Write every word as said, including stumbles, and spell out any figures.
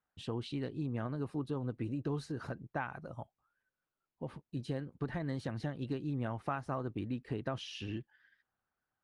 熟悉的疫苗，那个副作用的比例都是很大的齁。我以前不太能想象一个疫苗发烧的比例可以到十，